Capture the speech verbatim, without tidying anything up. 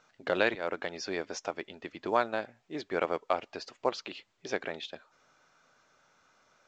Galeria organizuje wystawy indywidualne i zbiorowe artystów polskich i zagranicznych.